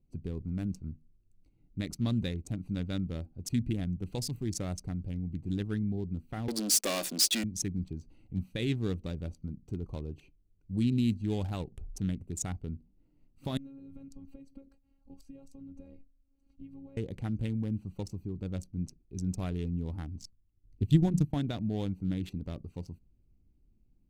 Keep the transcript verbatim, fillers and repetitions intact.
to build momentum. Next Monday, tenth of November, at two p.m, the Fossil Free SOAS campaign will be delivering more than a thousand staff and student signatures in favour of divestment to the college. We need your help to make this happen. Find the event on Facebook or see us on the day. Either way, a campaign win for fossil fuel divestment is entirely in your hands. If you want to find out more information about the fossil